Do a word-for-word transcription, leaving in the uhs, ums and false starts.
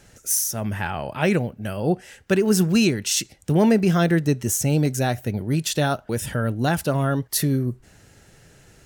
somehow. I don't know, but it was weird. She, the woman behind her did the same exact thing, reached out with her left arm to